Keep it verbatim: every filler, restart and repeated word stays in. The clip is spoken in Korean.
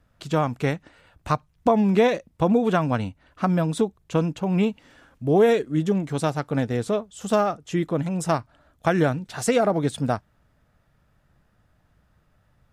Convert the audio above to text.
기자와 함께 박범계 법무부 장관이 한명숙 전 총리 모해 위중 교사 사건에 대해서 수사 지휘권 행사 관련 자세히 알아보겠습니다.